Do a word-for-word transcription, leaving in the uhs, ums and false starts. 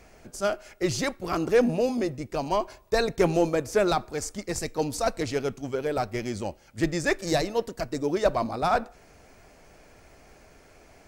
et je prendrai mon médicament tel que mon médecin l'a prescrit et c'est comme ça que je retrouverai la guérison. Je disais qu'il y a une autre catégorie, il y a des malades.